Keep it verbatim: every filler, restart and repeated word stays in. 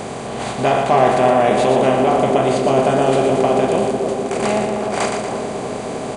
That part, alright, so we're going to lock up on this part and all the other part at all? Yeah.